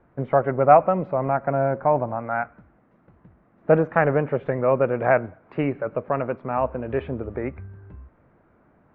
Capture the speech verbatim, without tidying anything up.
constructed without them, so I'm not going to call them on that. That is kind of interesting, though, that it had teeth at the front of its mouth in addition to the beak.